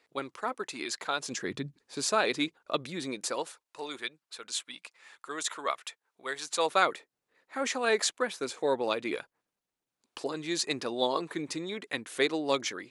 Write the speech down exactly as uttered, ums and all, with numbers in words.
When property is concentrated, society, abusing itself, polluted, so to speak, grows corrupt, wears itself out. How shall I express this horrible idea? Plunges into long-continued and fatal luxury.